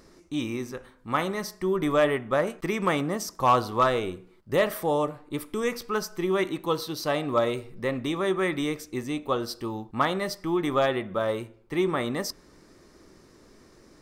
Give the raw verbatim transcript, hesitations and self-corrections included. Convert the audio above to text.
is minus two divided by three minus cos y. Therefore, if two x plus three y equals to sin y, then dy by dx is equals to minus two divided by three minus